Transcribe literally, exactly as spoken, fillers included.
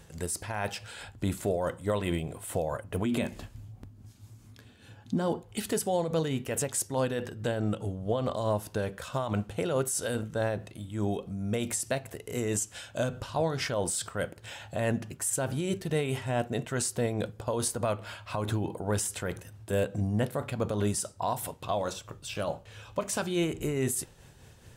this patch before you're leaving for the weekend. Now, if this vulnerability gets exploited, then one of the common payloads uh, that you may expect is a PowerShell script. And Xavier today had an interesting post about how to restrict the network capabilities of PowerShell. What Xavier is